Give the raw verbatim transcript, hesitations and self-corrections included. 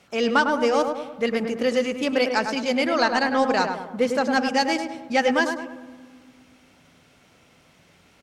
El Mago de Oz, del veintitrés de diciembre al seis de enero, la gran obra de estas Navidades, y además